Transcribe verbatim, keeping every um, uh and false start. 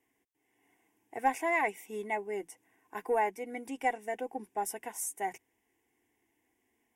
Efallai aeth hi newid, ac wedyn mynd i gerdded o gwmpas y castell.